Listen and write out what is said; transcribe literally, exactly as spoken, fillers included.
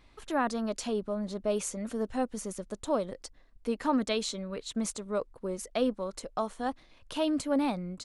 After adding a table and a basin for the purposes of the toilet, the accommodation which Mister Rooke was able to offer came to an end,